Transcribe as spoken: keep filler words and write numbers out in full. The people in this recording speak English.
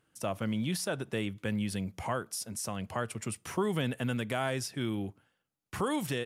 stuff. I mean, you said that they've been using parts and selling parts, which was proven. And then the guys who proved it